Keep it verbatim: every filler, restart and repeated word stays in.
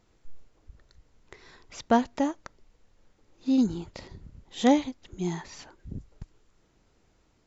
спартак зенит жарит мясо